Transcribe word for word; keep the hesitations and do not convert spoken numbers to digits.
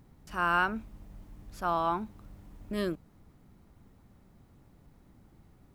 สามสองหนึ่ง